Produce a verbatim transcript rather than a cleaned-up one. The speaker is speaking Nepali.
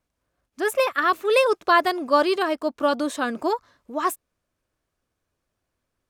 जसले आफूले उत्पादन गरिरहेको प्रदूषणको वास्तविक